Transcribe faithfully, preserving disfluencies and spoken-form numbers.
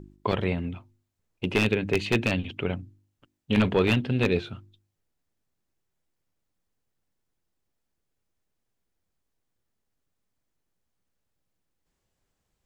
corriendo. Y tiene treinta y siete años, Turán. Yo no podía entender eso.